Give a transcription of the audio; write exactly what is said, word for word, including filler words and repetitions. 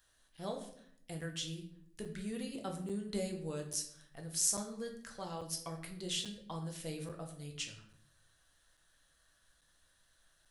Health, energy, the beauty of noonday woods and of sunlit clouds are conditioned on the favor of nature.